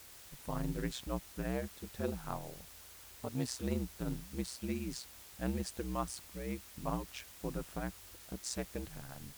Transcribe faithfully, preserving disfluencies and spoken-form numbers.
The finder is not there to tell how, but Miss Linton, Miss Lees, and Mister Musgrave vouch for the fact at second hand.